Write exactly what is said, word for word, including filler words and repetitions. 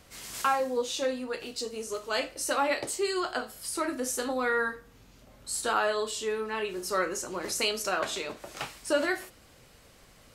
I will show you what each of these look like. So I got two of sort of the similar style shoe, not even sort of the similar, same style shoe. So they're